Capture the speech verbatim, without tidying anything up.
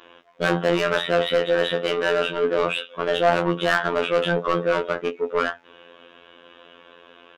L'anterior va ser el setze de setembre de dos mil dos, quan es va rebutjar amb els vots en contra del Partit Popular.